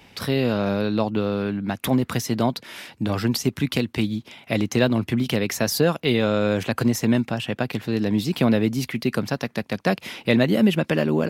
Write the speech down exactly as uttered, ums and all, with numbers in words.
Euh, lors de ma tournée précédente dans je ne sais plus quel pays. Elle était là dans le public avec sa sœur et euh, je la connaissais même pas, je savais pas qu'elle faisait de la musique et on avait discuté comme ça, tac tac tac tac, et elle m'a dit ah mais je m'appelle Allo,